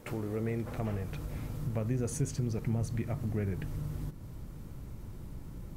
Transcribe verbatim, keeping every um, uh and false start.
it will remain permanent. But these are systems that must be upgraded.